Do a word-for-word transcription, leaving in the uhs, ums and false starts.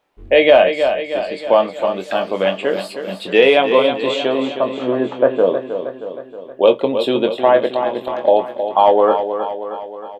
Hey guys, hey guys, hey guys this is Juan from Design for Ventures, and today I'm going to show you something really special. Welcome to the private of our